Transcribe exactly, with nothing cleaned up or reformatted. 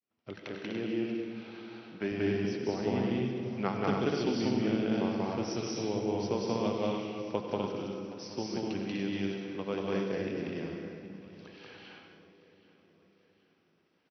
الكبير بأسبوعين نعتبر صوميا مع خصص ومختصر فترة الصوم الكبير لغاية عيد الأيام.